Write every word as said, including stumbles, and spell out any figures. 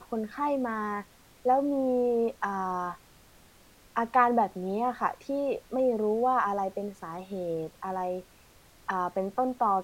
คนไข้มาแล้วมีอ่าอาการแบบนี้อะค่ะที่ไม่รู้ว่าอะไรเป็นสาเหตุอะไรอ่าเป็นต้นตอ